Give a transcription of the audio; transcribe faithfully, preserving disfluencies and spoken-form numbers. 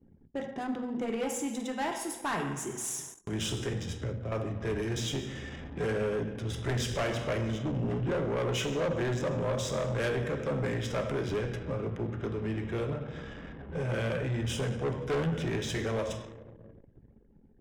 despertando o interesse de diversos países. Isso tem despertado o interesse é, dos principais países do mundo e agora chegou a vez da nossa América também estar presente com a República Dominicana é, e isso é importante, esse relacionamento